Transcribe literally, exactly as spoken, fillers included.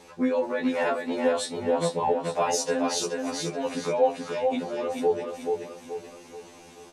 We already have the most most devices, so we want to go in order for the